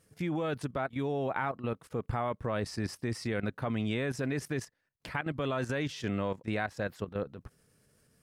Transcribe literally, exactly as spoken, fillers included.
A few words about your outlook for power prices this year and the coming years. And is this cannibalization of the assets or the, the